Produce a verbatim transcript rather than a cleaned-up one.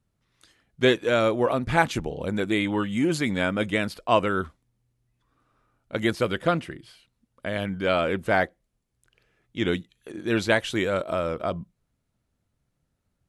that uh, were unpatchable, and that they were using them against other against other countries. And uh, in fact, you know, there's actually a, a, a